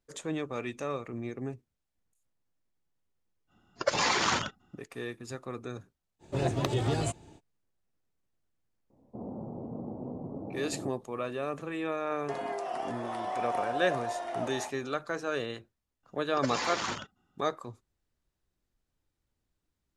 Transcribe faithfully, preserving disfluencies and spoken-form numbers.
sueño para ahorita dormirme. ¿De qué, qué se acordó? Que es como por allá arriba, mm, pero re lejos. Donde es que es la casa de. ¿Cómo se llama? Macaco. Maco.